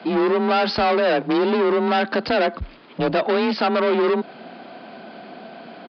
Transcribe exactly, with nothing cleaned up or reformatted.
yorumlar sağlayarak, belirli yorumlar katarak ya da o insanlar o yorum